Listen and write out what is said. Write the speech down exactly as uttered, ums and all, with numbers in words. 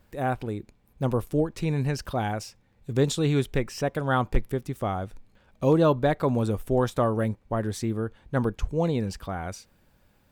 athlete, number fourteen in his class. Eventually, he was picked second round, pick fifty-five. Odell Beckham was a four-star ranked wide receiver, number twenty in his class.